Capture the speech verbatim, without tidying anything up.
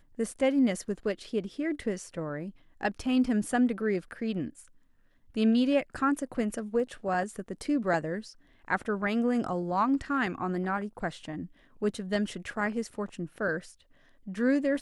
The steadiness with which he adhered to his story obtained him some degree of credence, the immediate consequence of which was that the two brothers, after wrangling a long time on the knotty question which of them should try his fortune first, drew their